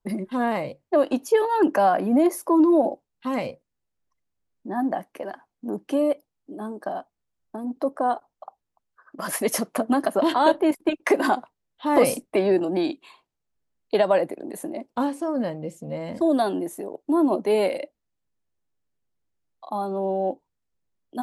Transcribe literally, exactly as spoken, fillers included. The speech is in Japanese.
はい。でも一応なんかユネスコの、はい。なんだっけな、無形、なんか、なんとか、忘れちゃった。なんかそのアーティスティックなはい。都市っていうのに選ばれてるんですね。あ、そうなんですね。そうなんですよ。なので、あの、